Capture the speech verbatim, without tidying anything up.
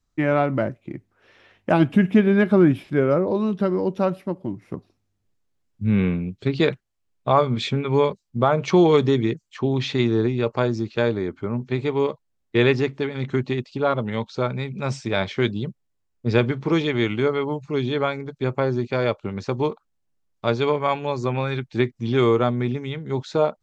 yarar belki. Yani Türkiye'de ne kadar işine yarar? Onun tabii o tartışma konusu. Hmm, peki abi şimdi bu ben çoğu ödevi, çoğu şeyleri yapay zeka ile yapıyorum. Peki bu gelecekte beni kötü etkiler mi yoksa ne nasıl yani şöyle diyeyim. Mesela bir proje veriliyor ve bu projeyi ben gidip yapay zeka yapıyorum. Mesela bu acaba ben buna zaman ayırıp direkt dili öğrenmeli miyim yoksa